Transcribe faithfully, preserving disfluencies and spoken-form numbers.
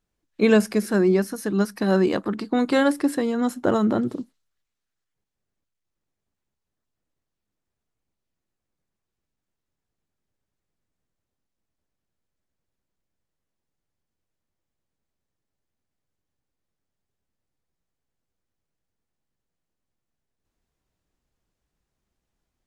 Y las quesadillas hacerlas cada día, porque como quiera las quesadillas no se tardan tanto.